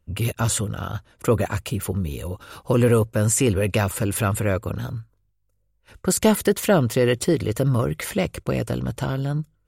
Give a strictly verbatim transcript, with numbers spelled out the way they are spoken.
Geasona, frågar Akifomeo, håller upp en silvergaffel framför ögonen. På skaftet framträder tydligt en mörk fläck på ädelmetallen.